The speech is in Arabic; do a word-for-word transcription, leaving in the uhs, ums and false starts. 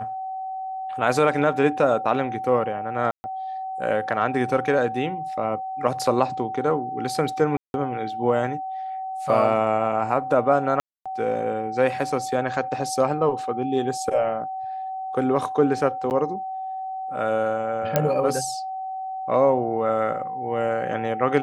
انا عايز اقول لك ان انا ابتديت اتعلم جيتار. يعني انا آه، كان عندي جيتار كده قديم، فرحت صلحته وكده، ولسه مستلمه تقريباً من اسبوع يعني. اه. فهبدأ بقى ان انا آه، زي حصص يعني. خدت حصة واحدة وفاضل لي لسه كل واخد كل سبت برضه. حلو آه قوي ده. بس اه و... و... يعني الراجل